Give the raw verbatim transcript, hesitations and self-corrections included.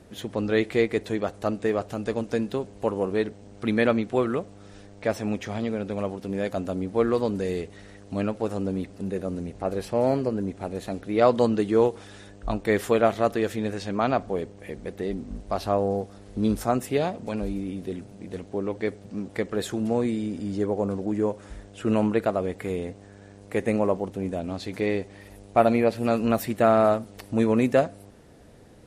Supondréis que, que estoy bastante, bastante contento por volver primero a mi pueblo, que hace muchos años que no tengo la oportunidad de cantar en mi pueblo, donde, bueno, pues donde mis, de donde mis padres son, donde mis padres se han criado, donde yo, aunque fuera a rato y a fines de semana, pues he pasado mi infancia, bueno, y, y, del, y del pueblo que, que presumo y, y llevo con orgullo su nombre cada vez que, que tengo la oportunidad, ¿no? Así que para mí va a ser una, una cita muy bonita.